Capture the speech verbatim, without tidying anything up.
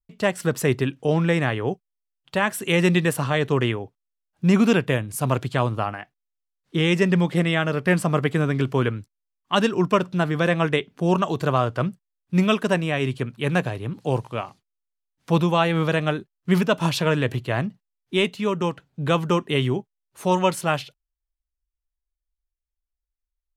Tax വെബ്സൈറ്റിൽ ഓൺലൈനായോ tax ഏജന്റിന്റെ സഹായത്തോടെയോ നികുതി return സമർപ്പിക്കാവുന്നതാണ്. Agent മുഖേനയാണ് റിട്ടേൺ സമർപ്പിക്കുന്നതെങ്കിൽ പോലും അതിൽ ഉൾപ്പെടുത്തുന്ന വിവരങ്ങളുടെ പൂർണ്ണ ഉത്തരവാദിത്തം നിങ്ങൾക്ക് തന്നെയായിരിക്കും എന്ന കാര്യം ഓർക്കുക. പൊതുവായ വിവരങ്ങൾ വിവിധ ഭാഷകളിൽ ലഭിക്കാൻ A T O dot gov dot A U forward slash